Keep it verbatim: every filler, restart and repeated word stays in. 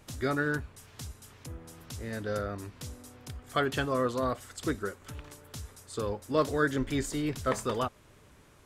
Gunner, and um, five to ten dollars off Squid Grip. So love Origin P C. That's the last.